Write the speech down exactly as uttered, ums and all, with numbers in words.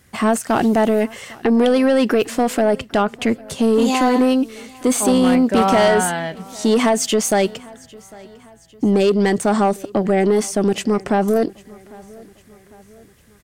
has gotten better. I'm really, really grateful for like Doctor K yeah. joining the scene oh because he has just like made mental health awareness so much more prevalent.